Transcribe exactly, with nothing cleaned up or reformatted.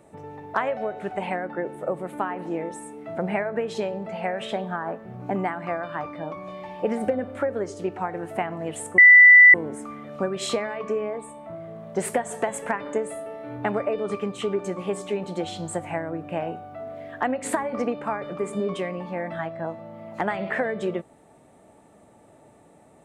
I have worked with the Haro Group for over five years, from Haro Beijing to Haro Shanghai, and now Haro Haikou. It has been a privilege to be part of a family of schools where we share ideas, discuss best practice, and we're able to contribute to the history and traditions of Haro U K. I'm excited to be part of this new journey here in Haikou, and I encourage you to